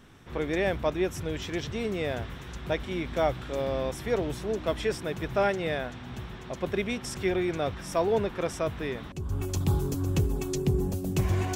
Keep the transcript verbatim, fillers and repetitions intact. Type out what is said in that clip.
Проверяем подведомственные учреждения, такие как э, сфера услуг, общественное питание, потребительский рынок, салоны красоты.